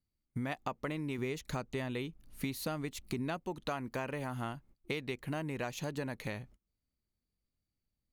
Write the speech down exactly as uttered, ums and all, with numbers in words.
ਮੈਂ ਆਪਣੇ ਨਿਵੇਸ਼ ਖਾਤਿਆਂ ਲਈ ਫ਼ੀਸਾਂ ਵਿੱਚ ਕਿੰਨਾ ਭੁਗਤਾਨ ਕਰ ਰਿਹਾ ਹਾਂ, ਇਹ ਦੇਖਣਾ ਨਿਰਾਸ਼ਾਜਨਕ ਹੈ।